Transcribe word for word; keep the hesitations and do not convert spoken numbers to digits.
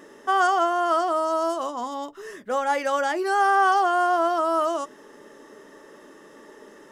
ロライロライラ